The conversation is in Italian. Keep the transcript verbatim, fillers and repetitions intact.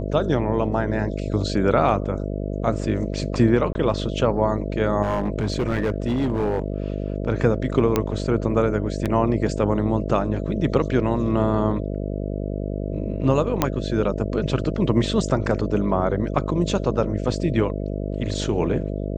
Italia non l'ho mai neanche considerata, anzi ti dirò che l'associavo anche a un pensiero negativo, perché da piccolo ero costretto ad andare da questi nonni che stavano in montagna, quindi proprio non, non l'avevo mai considerata. Poi a un certo punto mi sono stancato del mare, mi- ha cominciato a darmi fastidio il sole